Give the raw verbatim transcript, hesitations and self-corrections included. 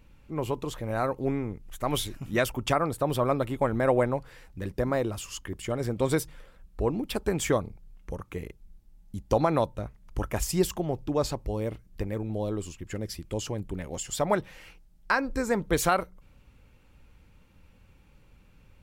nosotros generar un... estamos ya escucharon, estamos hablando aquí con el mero bueno del tema de las suscripciones. Entonces, pon mucha atención porque y toma nota, porque así es como tú vas a poder tener un modelo de suscripción exitoso en tu negocio. Samuel, antes de empezar...